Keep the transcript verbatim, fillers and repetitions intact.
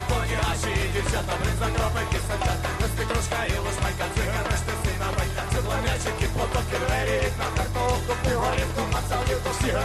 Поки наші дівчата бризна кропики садять, розпетрушка і лушпайка, дзигани, штиси на байка, седла м'ячики, потоки, двері, вікна, картоплю, пиво, рівку, мацалів, то всі